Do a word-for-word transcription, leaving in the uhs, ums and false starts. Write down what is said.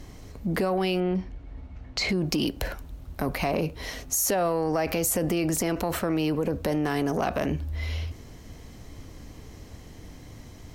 going too deep. Okay, so like I said, the example for me would have been nine eleven.